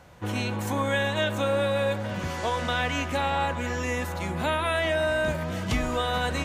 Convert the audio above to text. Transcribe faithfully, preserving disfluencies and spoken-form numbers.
King forever, Almighty God, we lift you high.